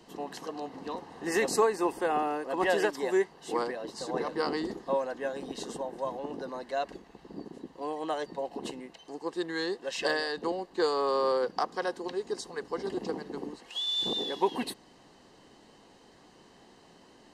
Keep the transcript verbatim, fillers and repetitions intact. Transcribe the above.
sont extrêmement bouillants. Les Aixois, ils ont fait un... Comment tu les as trouvés? Super, ouais, super bien ri. Oh, on a bien ri, ce soir Voiron, demain Gap. On n'arrête pas, on continue. Vous continuez. Et donc, euh, après la tournée, quels sont les projets de Jamel Debbouze? Il y a beaucoup de